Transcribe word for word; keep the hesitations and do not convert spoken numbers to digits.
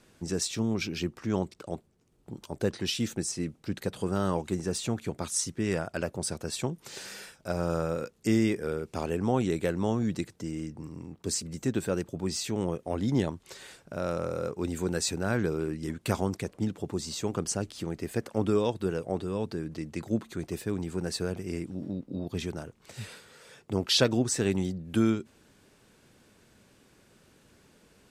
J'ai plus en, en, en tête le chiffre, mais c'est plus de quatre-vingts organisations qui ont participé à, à la concertation. Euh, et euh, parallèlement, il y a également eu des, des possibilités de faire des propositions en ligne. Euh, au niveau national, euh, il y a eu quarante-quatre mille propositions comme ça qui ont été faites en dehors, de la, en dehors de, de, des groupes qui ont été faits au niveau national et, ou, ou, ou régional. Donc chaque groupe s'est réuni deux